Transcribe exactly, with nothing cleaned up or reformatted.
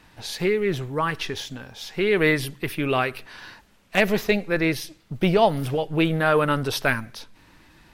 Here is righteousness. Here is, if you like, everything that is beyond what we know and understand.